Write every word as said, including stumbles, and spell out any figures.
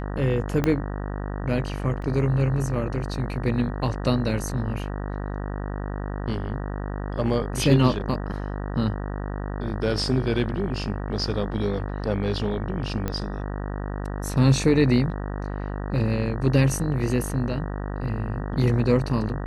Ee, tabii belki farklı durumlarımız vardır çünkü benim alttan dersim var. Hı hı. Ama bir şey Senin alt... diyeceğim. a- Hı. E, dersini verebiliyor musun mesela bu dönem? Yani mezun olabiliyor musun mesela? Sana şöyle diyeyim. Ee, bu dersin vizesinden e, yirmi dört aldım.